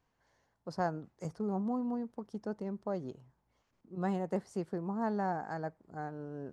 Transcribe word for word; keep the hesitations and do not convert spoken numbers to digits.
O sea, estuvimos muy, muy poquito tiempo allí. Imagínate, si fuimos a la, a la, al-